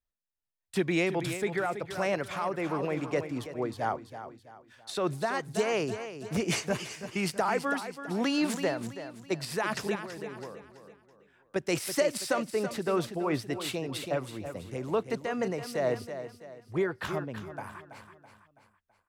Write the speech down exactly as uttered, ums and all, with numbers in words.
to be able to figure out the plan of how they were going to get these boys out. So that day, these divers leave them exactly where they were. But they said something to those boys that changed everything. They looked at them and they said, "We're coming back."